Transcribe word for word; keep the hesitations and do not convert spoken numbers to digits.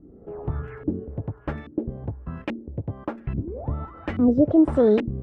As you can see,